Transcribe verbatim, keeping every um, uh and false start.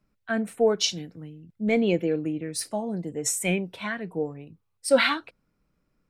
Unfortunately, many of their leaders fall into this same category. So how